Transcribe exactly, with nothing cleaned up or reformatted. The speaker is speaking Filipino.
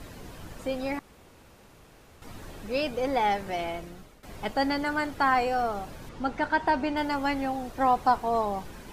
Senior grade eleven. Eto na naman tayo. Magkakatabi na naman yung tropa ko.